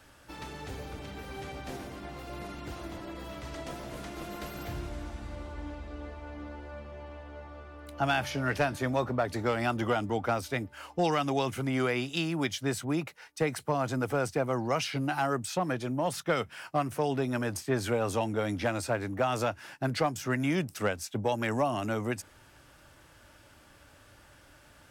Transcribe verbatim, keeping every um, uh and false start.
I'm Afshin Rattansi and welcome back to Going Underground, broadcasting all around the world from the U A E, which this week takes part in the first ever Russian-Arab summit in Moscow, unfolding amidst Israel's ongoing genocide in Gaza and Trump's renewed threats to bomb Iran over its